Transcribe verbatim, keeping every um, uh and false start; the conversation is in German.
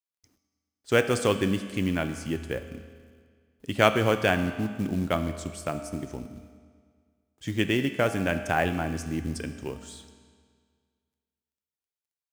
So etwas sollte nicht kriminalisiert werden. Ich habe heute einen guten Umgang mit Substanzen gefunden. Psychedelika sind ein Teil meines Lebensentwurfs.